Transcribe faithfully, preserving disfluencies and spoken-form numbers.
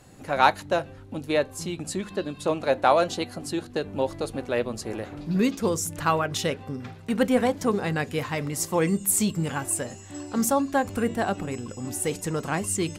Charakter. Und wer Ziegen züchtet, insbesondere Tauernschecken züchtet, macht das mit Leib und Seele. Mythos Tauernschecken über die Rettung einer geheimnisvollen Ziegenrasse. Am Sonntag, dritter April um sechzehn Uhr dreißig